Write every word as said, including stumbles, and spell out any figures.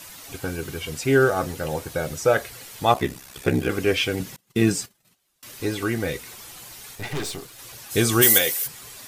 definitive editions here. I'm going to look at that in a sec. Mafia Definitive Edition is his remake. His, his remake